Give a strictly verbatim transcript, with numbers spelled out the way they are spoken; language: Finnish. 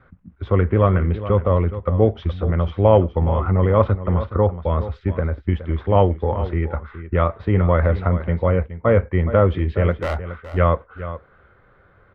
Se oli tilanne, missä Jota oli tuota boksissa menossa laukomaan. Hän oli asettamassa kroppaansa siten, että pystyisi laukomaan siitä. Ja siinä vaiheessa hän niin ajettiin täysin selkää. Ja